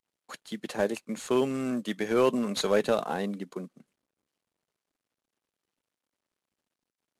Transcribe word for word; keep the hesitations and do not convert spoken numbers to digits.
die beteiligten Firmen, die Behörden und so weiter eingebunden.